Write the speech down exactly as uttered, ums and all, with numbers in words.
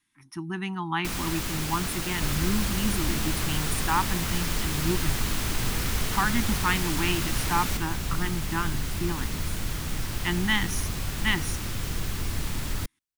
to living a life where we can once again move easily between stop and think and movement. It's harder to find a way to stop the I'm done feelings. And this, this